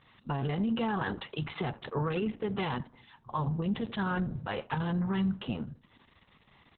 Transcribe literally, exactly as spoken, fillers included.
by Lenny Gallant, except Raise the Dead of Wintertime by Alan Rankin.